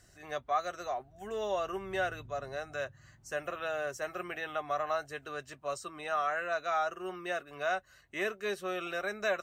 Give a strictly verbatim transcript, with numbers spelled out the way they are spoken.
இங்க பாக்குறதுக்கு அவ்வளோ அருமையா இருக்கு பாருங்க. இந்த சென்டர் சென்டர் மீடியன்ல மரம்லாம் செட்டு வச்சு பசுமையா அழகா அருமையா இருக்குங்க. இயற்கை சூழல் நிறைந்த